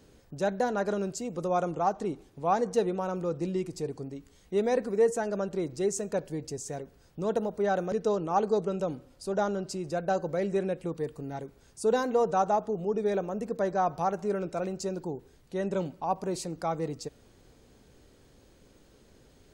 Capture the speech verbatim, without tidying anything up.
Jeddah నగరం నుంచి బుధవారం రాత్రి వాణిజ్య విమానంలో ఢిల్లీకి చేరుకుంది. ఈ మేరకు విదేశాంగ మంత్రి జైశంకర్ ట్వీట్ చేశారు. నూట ముప్పై ఆరు మందితో నాలుగో బృందం సుడాన్ నుంచి జడ్డాకు బయలుదేరినట్లు పేర్కొన్నారు. సుడాన్లో దాదాపు మూడు వేల మందికి పైగా భారతీయులను తరలించేందుకు కేంద్రం ఆపరేషన్ కావేరీ